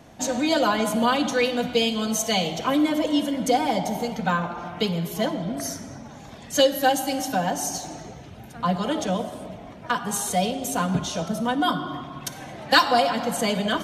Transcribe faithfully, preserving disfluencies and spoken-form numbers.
To realise my dream of being on stage. I never even dared to think about being in films. So first things first, I got a job at the same sandwich shop as my mum. That way I could save enough